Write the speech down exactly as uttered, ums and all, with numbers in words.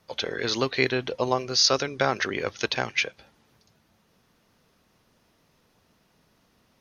Shelter is located along the southern boundary of the township.